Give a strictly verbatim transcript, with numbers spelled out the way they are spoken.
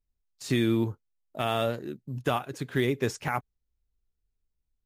to uh, to create this cap